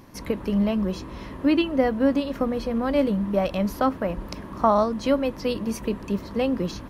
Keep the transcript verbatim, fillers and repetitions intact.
scripting language within the Building Information Modeling B I M software called Geometric Descriptive Language.